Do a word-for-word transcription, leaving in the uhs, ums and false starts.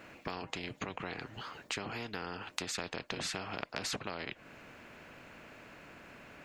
bounty program, Johanna decided to sell her exploit.